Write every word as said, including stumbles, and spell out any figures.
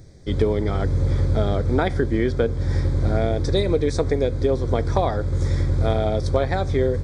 Doing uh, uh, knife reviews, but uh, today I'm going to do something that deals with my car. Uh, so what I have here